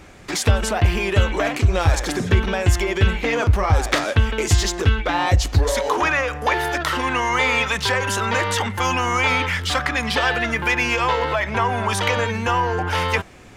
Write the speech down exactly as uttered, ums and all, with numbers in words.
Stunts like he don't recognise, cause the big man's giving him a prize, but it's just a badge, bro. So quit it with the coonery, the japes and the tomfoolery, shucking and jiving in your video like no one was gonna know. You're